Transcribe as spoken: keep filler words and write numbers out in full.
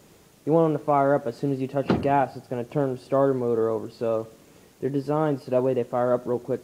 You want them to fire up as soon as you touch the gas. It's going to turn the starter motor over, so they're designed so that way they fire up real quick.